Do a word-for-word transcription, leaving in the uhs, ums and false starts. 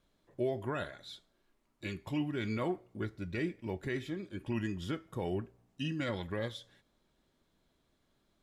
or grass. Include a note with the date, location, including zip code, email address,